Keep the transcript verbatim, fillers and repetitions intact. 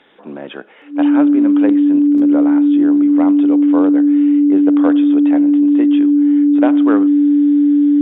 measure that has been in place since the middle of last year, and we've ramped it up further, is the purchase of a tenant in situ. So that's where